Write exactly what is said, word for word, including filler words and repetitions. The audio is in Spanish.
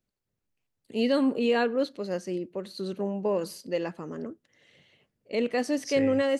Y Don y Abrus, pues, así por sus rumbos de la fama, ¿no? El caso es que en Sí. una de